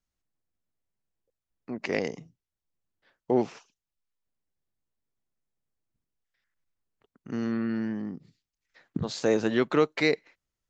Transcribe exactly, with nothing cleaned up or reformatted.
Ok. Uf. Mm, no sé, o sea, yo creo que